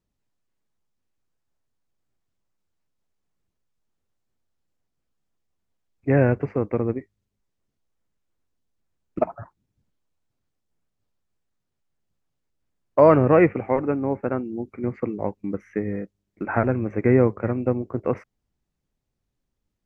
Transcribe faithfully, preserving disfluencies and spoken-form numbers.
يا تصل الدرجة دي؟ لا. اه انا رأيي في الحوار ده ان هو فعلا ممكن يوصل للعقم، بس الحالة المزاجية والكلام ده ممكن تأثر.